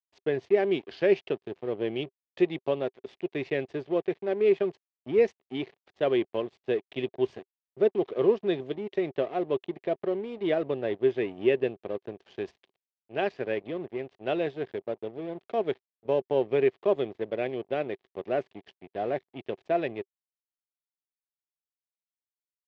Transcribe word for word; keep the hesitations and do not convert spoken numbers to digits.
z pensjami sześciocyfrowymi, czyli ponad sto tysięcy złotych na miesiąc, jest ich w całej Polsce kilkuset. Według różnych wyliczeń to albo kilka promili, albo najwyżej jeden procent wszystkich. Nasz region więc należy chyba do wyjątkowych, bo po wyrywkowym zebraniu danych w podlaskich szpitalach, i to wcale nie